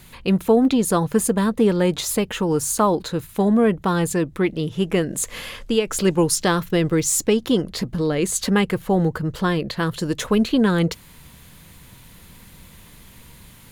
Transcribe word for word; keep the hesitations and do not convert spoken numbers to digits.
informed his office about the alleged sexual assault of former advisor Brittany Higgins. The ex-Liberal staff member is speaking to police to make a formal complaint after the twenty-ninth